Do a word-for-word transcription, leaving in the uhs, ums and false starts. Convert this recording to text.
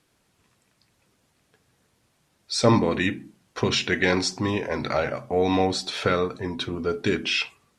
Somebody pushed against me and I almost fell into the ditch.